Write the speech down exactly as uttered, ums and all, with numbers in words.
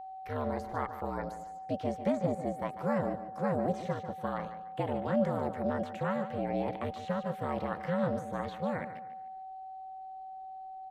commerce platforms. Because businesses that grow, grow with Shopify. Get a one dollar per month trial period at shopify dot com slash work.